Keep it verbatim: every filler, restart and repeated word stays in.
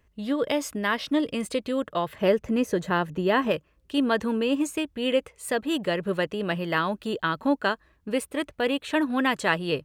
US national institute of health ने सुझाव दिया है कि मधुमेह से पीड़ित सभी गर्भवती महिलाओं की आँखों का विस्तृत परीक्षण होना चाहिए।